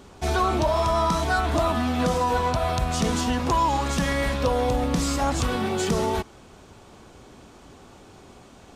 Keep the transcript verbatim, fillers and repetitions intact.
懂我的朋友，坚持不止冬夏春秋。